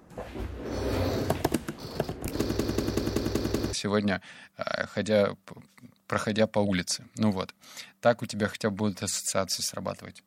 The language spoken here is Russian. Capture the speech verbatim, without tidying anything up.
Сегодня, ходя, проходя по улице. Ну вот. Так у тебя хотя бы будут ассоциации срабатывать.